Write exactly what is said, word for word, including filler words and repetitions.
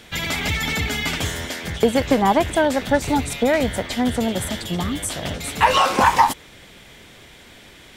Is it genetics or is it personal experience that turns them into such monsters? I look like a